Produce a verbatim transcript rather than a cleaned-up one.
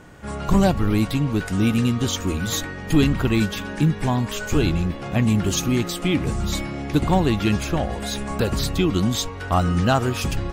collaborating with leading industries to encourage implant training and industry experience. The college ensures that students are nourished